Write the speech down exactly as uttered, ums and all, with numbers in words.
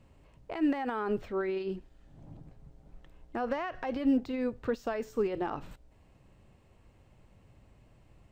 and then on three. Now that I didn't do precisely enough.